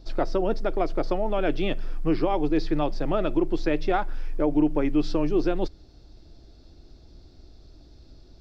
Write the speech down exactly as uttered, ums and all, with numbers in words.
classificação. Antes da classificação, vamos dar uma olhadinha nos jogos desse final de semana. Grupo sete A é o grupo aí do São José no